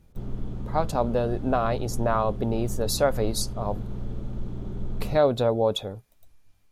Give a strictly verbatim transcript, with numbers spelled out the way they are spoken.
Part of the line is now beneath the surface of colder water.